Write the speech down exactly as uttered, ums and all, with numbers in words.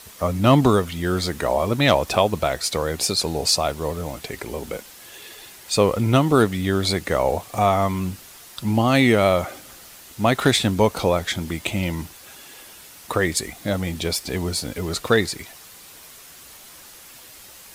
a number of years ago, let me I'll tell the backstory. It's just a little side road. I want to take a little bit. So a number of years ago, um, my uh, my Christian book collection became crazy. I mean, just it was it was crazy.